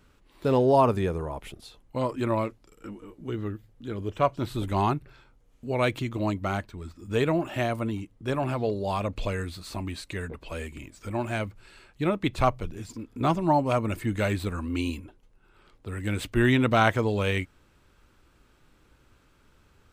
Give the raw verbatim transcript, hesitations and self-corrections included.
than a lot of the other options. Well, you know, we've you know the toughness is gone. What I keep going back to is they don't have any. They don't have a lot of players that somebody's scared to play against. They don't have. You know, it'd be tough, but it's nothing wrong with having a few guys that are mean, that are going to spear you in the back of the leg.